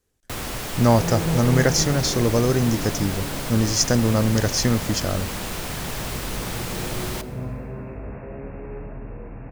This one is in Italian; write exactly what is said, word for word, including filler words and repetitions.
Nota: la numerazione ha solo valore indicativo, non esistendo una numerazione ufficiale.